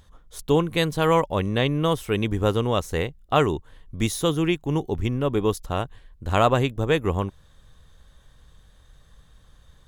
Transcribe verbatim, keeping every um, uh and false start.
স্তন কেন্সাৰৰ অন্যান্য শ্ৰেণীবিভাজনো আছে, আৰু বিশ্বজুৰি কোনো অভিন্ন ব্যৱস্থা ধাৰাবাহিকভাৱে গ্ৰহণ কৰা নহয়।